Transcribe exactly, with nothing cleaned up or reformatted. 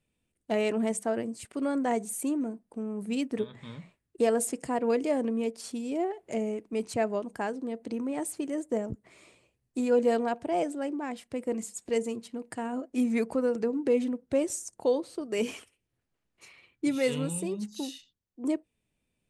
Aí era um restaurante, tipo, no andar de cima, com vidro. Uhum. E elas ficaram olhando, minha tia, é, minha tia-avó, no caso, minha prima e as filhas dela. E olhando lá pra eles, lá embaixo, pegando esses presentes no carro. E viu quando ela deu um beijo no pescoço dele. E mesmo assim, tipo, Gente.